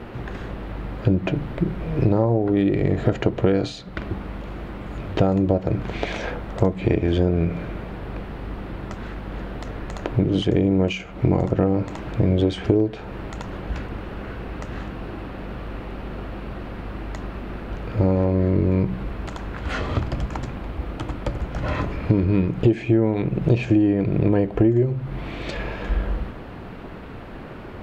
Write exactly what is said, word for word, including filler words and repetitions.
and now we have to press done button. Okay, then put the image macro in this field um, mm-hmm. if you if we make preview,